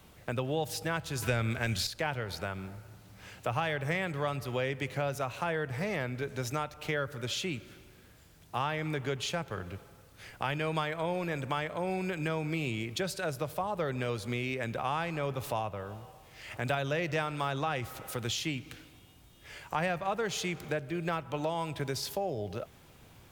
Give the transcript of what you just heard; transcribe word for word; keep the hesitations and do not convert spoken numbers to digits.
and the wolf snatches them and scatters them. The hired hand runs away because a hired hand does not care for the sheep. I am the good shepherd. I know my own, and my own know me, just as the Father knows me, and I know the Father. And I lay down my life for the sheep. I have other sheep that do not belong to this fold.